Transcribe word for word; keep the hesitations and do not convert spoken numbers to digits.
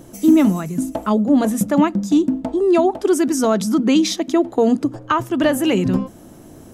e memórias. Algumas estão aqui em outros episódios do Deixa que eu conto Afro-Brasileiro.